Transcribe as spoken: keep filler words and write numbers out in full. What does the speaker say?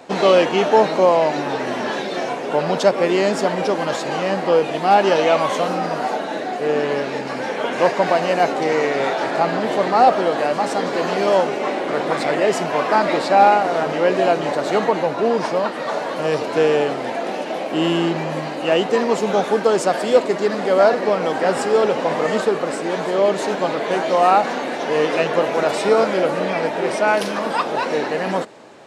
Junto de equipos con, con mucha experiencia, mucho conocimiento de primaria, digamos, son eh, dos compañeras que están muy formadas, pero que además han tenido responsabilidades importantes ya a nivel de la administración por concurso. Este, y, y ahí tenemos un conjunto de desafíos que tienen que ver con lo que han sido los compromisos del presidente Orsi con respecto a eh, la incorporación de los niños de tres años. Este, tenemos